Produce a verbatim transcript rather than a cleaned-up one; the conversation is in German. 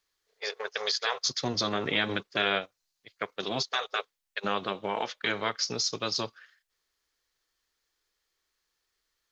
mit dem Islam zu tun, sondern eher mit der, ich glaube, mit Russland, da, genau da, wo er aufgewachsen ist oder so.